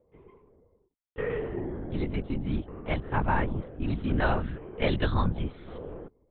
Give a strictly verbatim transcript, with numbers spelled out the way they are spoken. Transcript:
Ils étudient, elles travaillent, ils innovent, elles grandissent.